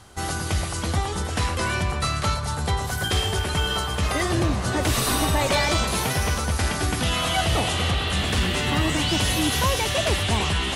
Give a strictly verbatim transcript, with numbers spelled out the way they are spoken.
心配だけですから。